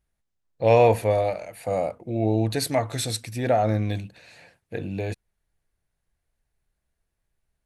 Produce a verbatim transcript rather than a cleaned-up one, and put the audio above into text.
اه ف ف و- وتسمع قصص كتير عن ان ال... ال...